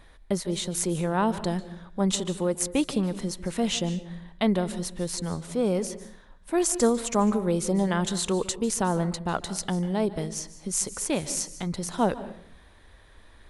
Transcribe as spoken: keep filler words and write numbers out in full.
As we shall see hereafter, one should avoid speaking of his profession and of his personal affairs, for a still stronger reason an artist ought to be silent about his own labours, his success, and his hope.